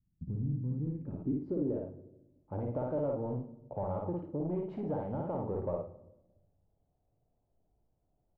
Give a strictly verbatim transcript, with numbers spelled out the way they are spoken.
बरी बजेट घातीत चल्ल्या आनी ताका लागून कोणाकूच उमेदशी जायना काम करपाक.